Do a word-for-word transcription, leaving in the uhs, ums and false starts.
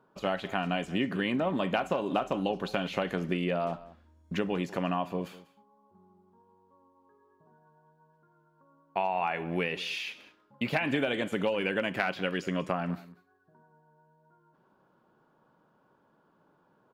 are actually kind of nice. If you green them, like that's a that's a low percentage strike because the uh, dribble he's coming off of. Oh, I wish. You can't do that against the goalie. They're gonna catch it every single time.